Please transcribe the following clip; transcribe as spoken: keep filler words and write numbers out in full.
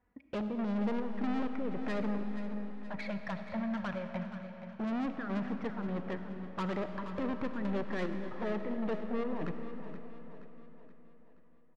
എന്റെ നീന്തൽ വസ്ത്രങ്ങളൊക്കെ എടുത്തായിരുന്നു. പക്ഷെ കഷ്ടമെന്ന് പറയട്ടെ, ഞങ്ങൾ താമസിച്ച സമയത്ത് അവിടെ അറ്റകുറ്റപ്പണികൾക്കായി ഹോട്ടലിന്റെ പൂൾ അടച്ചു.